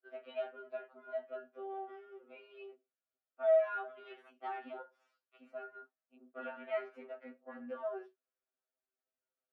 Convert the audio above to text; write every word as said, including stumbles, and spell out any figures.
Le quería preguntar cómo de pronto eh, para universitarios, quizás no. Por lo general siento que cuando